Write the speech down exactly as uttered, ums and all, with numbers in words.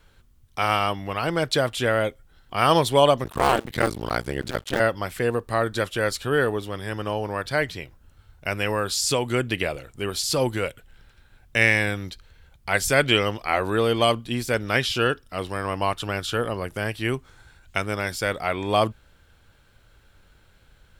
Um, when I met Jeff Jarrett, I almost welled up and cried because when I think of Jeff Jarrett, my favorite part of Jeff Jarrett's career was when him and Owen were a tag team. And they were so good together. They were so good. And I said to him, I really loved, he said, nice shirt. I was wearing my Macho Man shirt. I was like, thank you. And then I said, I loved